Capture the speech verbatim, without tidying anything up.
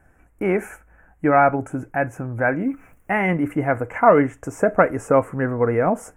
if you're able to add some value, and if you have the courage to separate yourself from everybody else